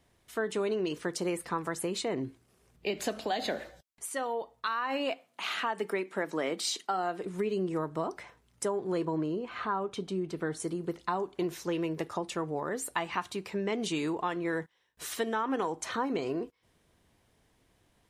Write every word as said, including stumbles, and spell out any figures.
for joining me for today's conversation. It's a pleasure. So I had the great privilege of reading your book, Don't Label Me, How to Do Diversity Without Inflaming the Culture Wars. I have to commend you on your phenomenal timing.